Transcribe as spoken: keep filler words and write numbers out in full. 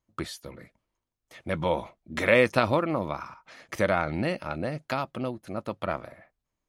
pistoli. Nebo Gréta Hornová, která ne a ne kápnout na to pravé.